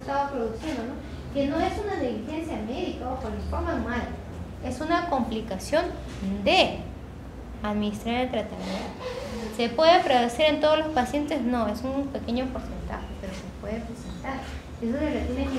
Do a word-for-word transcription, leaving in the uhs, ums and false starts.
Estaba produciendo, ¿no? Que no es una negligencia médica, ojo, lo informan mal. Es una complicación de administrar el tratamiento. ¿Se puede predecir en todos los pacientes? No, es un pequeño porcentaje, pero se puede presentar. Eso se le tiene que